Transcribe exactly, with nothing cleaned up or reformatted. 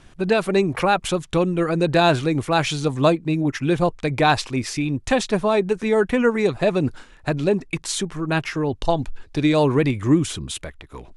The deafening claps of thunder and the dazzling flashes of lightning which lit up the ghastly scene testified that the artillery of heaven had lent its supernatural pomp to the already gruesome spectacle.